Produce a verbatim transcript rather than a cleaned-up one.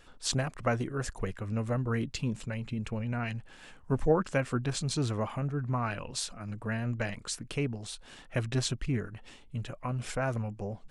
snapped by the earthquake of November eighteenth, nineteen twenty-nine, report that for distances of a hundred miles on the Grand Banks, the cables have disappeared into unfathomable